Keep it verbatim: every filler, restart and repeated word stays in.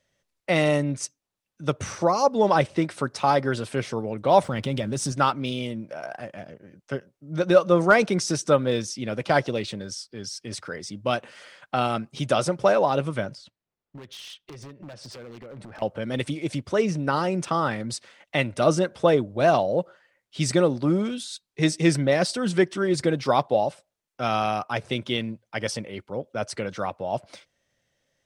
And the problem, I think, for Tiger's official world golf ranking, again, this does not mean uh, the, the the ranking system is, you know, the calculation is is is crazy, but um, he doesn't play a lot of events, which isn't necessarily going to help him. And if he if he plays nine times and doesn't play well, he's going to lose his his Masters victory is going to drop off. Uh, I think in I guess in April that's going to drop off.